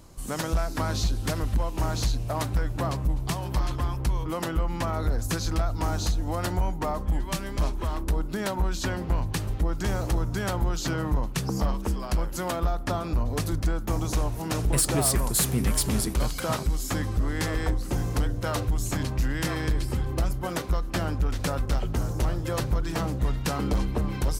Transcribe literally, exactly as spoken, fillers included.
Let me like my shit, let me pop my shit. I don't take back cool. Love me, love my rest. Say she like my shit. Want him on back cool. Oh damn, but she ain't gone. Oh damn, oh damn, but she wrong. Motivate la tana. Oh tu t'es ton de sang pour me porter. Exclusive to spinx music dot com. Make that pussy grip, make that pussy drip. Dance pon the cocky and do dada. Wind your body and go down low.